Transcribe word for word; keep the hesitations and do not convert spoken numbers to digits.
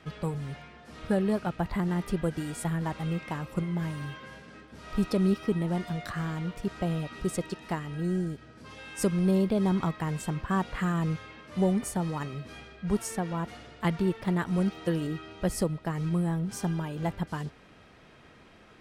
ตนเพื่อเลือกเอาประธานาธิบดีสหรัฐอเมริกาคนใหม่ที่จะมีขึ้นในวันอังคารที่แปดพฤศจิกายนนี้สมเนได้นำเอาการสัมภาษณ์ทานวงสวรรค์บุษวัตรอดีตคณะมนตรีประสมการเมืองสมัยรัฐบาล